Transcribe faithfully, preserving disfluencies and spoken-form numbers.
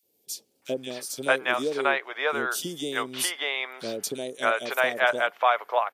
heading out tonight, heading out with, the tonight other, with the other you know, key games, you know, key games uh, tonight, at, uh, tonight at, at, at five o'clock.